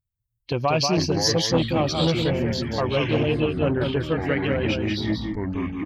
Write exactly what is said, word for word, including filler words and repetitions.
Devices that simply cause interference are regulated under different regulations.